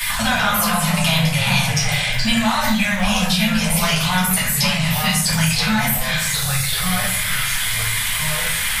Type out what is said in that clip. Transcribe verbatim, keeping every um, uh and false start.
Other answers began to hand. Meanwhile, in European Champions League round sixteen, first to League ties.